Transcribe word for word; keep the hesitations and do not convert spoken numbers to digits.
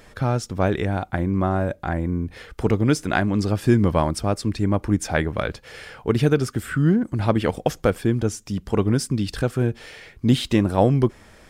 weil er einmal ein Protagonist in einem unserer Filme war, und zwar zum Thema Polizeigewalt. Und ich hatte das Gefühl, und habe ich auch oft bei Filmen, dass die Protagonisten, die ich treffe, nicht den Raum bekommen,